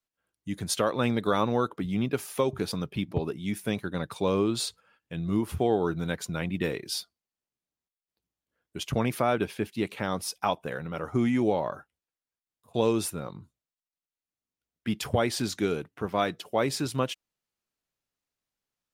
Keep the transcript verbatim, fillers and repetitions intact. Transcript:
You can start laying the groundwork, but you need to focus on the people that you think are going to close and move forward in the next ninety days. There's twenty-five to fifty accounts out there. No matter who you are, close them. Be twice as good. Provide twice as much